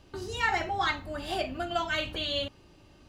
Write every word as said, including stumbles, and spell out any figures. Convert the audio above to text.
เฮียอะไรเมื่อวานกูเห็นมึงลงไอจี